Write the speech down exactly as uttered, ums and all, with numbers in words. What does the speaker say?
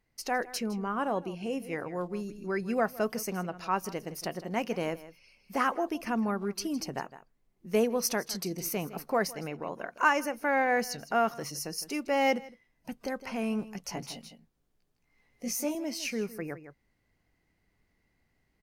start to model behavior where we where you are focusing on the positive instead of the negative, that will become more routine to them. They will start to do the same. Of course, they may roll their eyes at first and, oh, this is so stupid, but they're paying attention. The same is true for your